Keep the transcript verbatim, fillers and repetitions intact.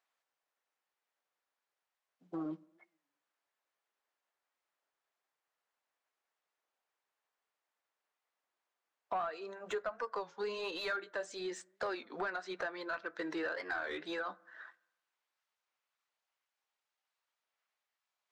Mm. Ay, yo tampoco fui y ahorita sí estoy, bueno, sí también arrepentida de no haber ido.